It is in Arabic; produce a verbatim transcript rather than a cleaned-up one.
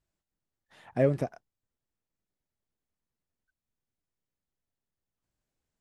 ايوه انت.